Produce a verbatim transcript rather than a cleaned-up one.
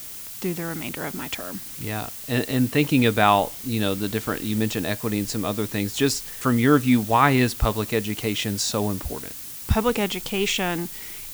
through the remainder of my term. Yeah. And, and thinking about, you know, the different, you mentioned equity and some other things, just from your view, why is public education so important? Public education